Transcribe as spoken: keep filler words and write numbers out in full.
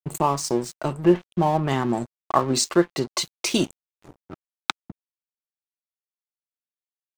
fossils of this small mammal are restricted to teeth.